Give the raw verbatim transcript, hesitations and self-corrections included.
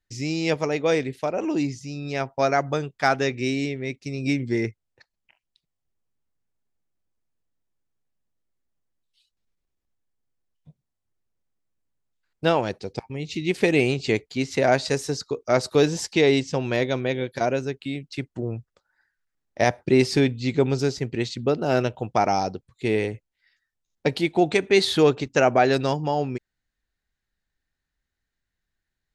Luizinha, falar igual ele, fora a Luizinha, fora a bancada gamer que ninguém vê. Não, é totalmente diferente. Aqui você acha essas co- as coisas que aí são mega, mega caras aqui, tipo, é preço, digamos assim, preço de banana comparado, porque aqui qualquer pessoa que trabalha normalmente